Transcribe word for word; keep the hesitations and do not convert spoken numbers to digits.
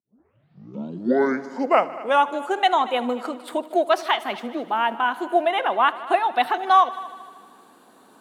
คือแบบเวลากูขึ้นไปนอนเตียงมึงคือชุดกูก็ใส่ชุดอยู่บ้านป่ะคือกูไม่ได้แบบว่าเฮ้ยออกไปข้างนอก